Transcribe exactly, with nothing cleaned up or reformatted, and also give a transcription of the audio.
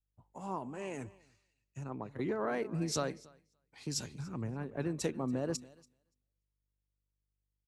Oh, man. And I'm like, are you all right? And he's like, he's like, no, man, I, I didn't take my medicine.